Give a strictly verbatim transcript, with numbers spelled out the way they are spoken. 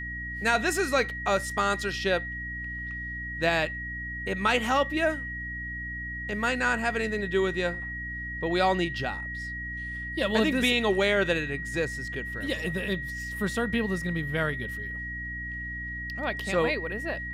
Now, this is like a sponsorship that it might help you. It might not have anything to do with you, but we all need jobs. Yeah, well, I think this, being aware that it exists is good for everyone. Yeah, it, it, for certain people, this is going to be very good for you. Oh, I can't so, wait. What is it?